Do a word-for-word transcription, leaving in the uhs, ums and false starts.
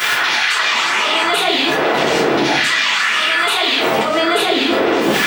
ごめんなさい。ごめんなさい。ごめんなさい。